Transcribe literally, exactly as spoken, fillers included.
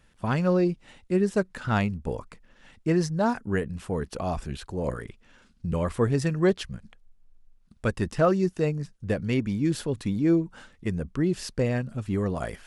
Finally, it is a kind book. It is not written for its author's glory, nor for his enrichment, but to tell you things that may be useful to you in the brief span of your life.